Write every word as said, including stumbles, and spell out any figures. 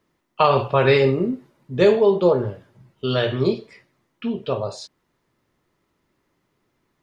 Al parent, Déu el dóna; l'amic, tuteles.